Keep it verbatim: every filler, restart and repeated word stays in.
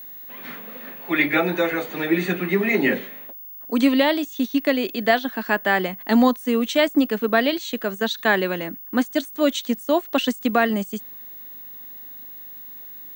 Хулиганы даже остановились от удивления. Удивлялись, хихикали и даже хохотали. Эмоции участников и болельщиков зашкаливали. Мастерство чтецов по шестибалльной системе